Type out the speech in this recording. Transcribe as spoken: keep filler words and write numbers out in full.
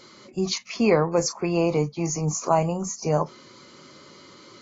Each pier was created using sliding steel.